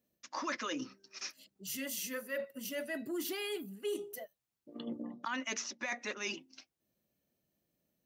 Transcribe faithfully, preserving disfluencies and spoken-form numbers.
Quickly. Je, je, vais, je vais bouger vite. Unexpectedly.